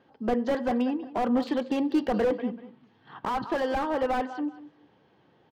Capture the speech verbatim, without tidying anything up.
बंजर जमीन और मुशरिकीन की कब्रें थीं। आप सल्लल्लाहु अलैहि वसल्लम